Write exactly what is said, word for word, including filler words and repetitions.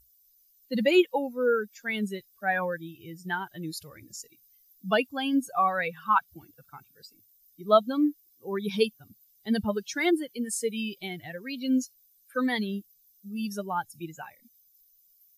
The debate over transit priority is not a new story in the city. Bike lanes are a hot point of controversy. You love them or you hate them. And the public transit in the city and outer regions, for many, leaves a lot to be desired.